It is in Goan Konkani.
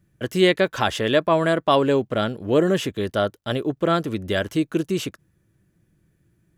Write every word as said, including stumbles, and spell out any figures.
विद्यार्थी एका खाशेल्या पांवड्यार पावले उपरांत वर्ण शिकयतात आनी उपरांत विद्यार्थी कृती शिकतात.